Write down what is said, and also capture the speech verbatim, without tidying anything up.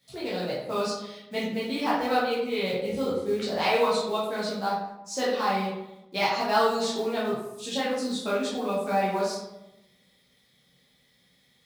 Mega relevant for os. Men men det her, det var virkelig, øh, en fed følelse, og der er jo også ordførere, som der selv har, øh, ja, har været ude i skolen. Jeg ved, Socialdemokratiets folkeskoleordfører er jo også